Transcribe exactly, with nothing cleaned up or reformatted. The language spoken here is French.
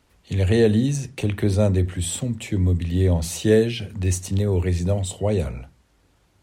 Il réalise quelques-uns des plus somptueux mobiliers en siège destinés aux résidences royales.